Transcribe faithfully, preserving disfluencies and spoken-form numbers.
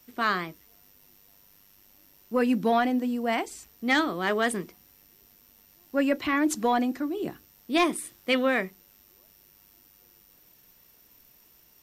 Five. Were you born in the U S? No, I wasn't. Were your parents born in Korea? Yes, they were.